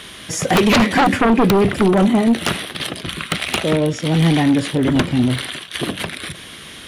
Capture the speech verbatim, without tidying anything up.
I can't want to do it through one hand, because one hand I'm just holding a candle.